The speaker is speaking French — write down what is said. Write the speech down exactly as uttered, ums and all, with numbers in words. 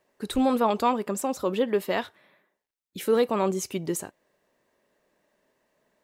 que tout le monde va entendre et comme ça on sera obligé de le faire, il faudrait qu'on en discute de ça.